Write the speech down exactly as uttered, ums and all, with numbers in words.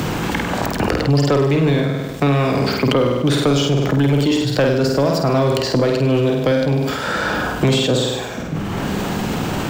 Мусторубины э, что-то достаточно проблематично стали доставаться, а навыки собаки нужны. Поэтому мы сейчас